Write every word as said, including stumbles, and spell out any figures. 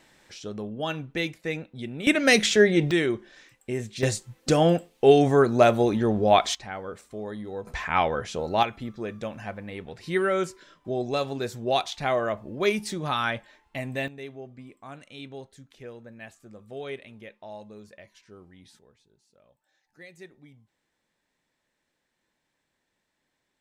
So the one big thing you need to make sure you do is just don't over level your watchtower for your power. So a lot of people that don't have enabled heroes will level this watchtower up way too high, and then they will be unable to kill the Nest of the Void and get all those extra resources. So granted, we